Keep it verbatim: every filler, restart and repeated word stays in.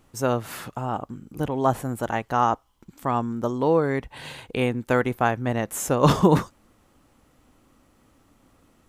of um, little lessons that I got from the Lord in thirty-five minutes. So